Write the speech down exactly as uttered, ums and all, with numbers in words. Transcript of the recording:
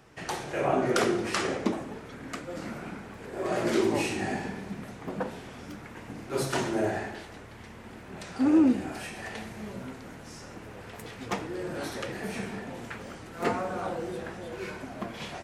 Ewangeliusie, Ewangeliusie, dostupné Ewangeliusie, dostupné všude.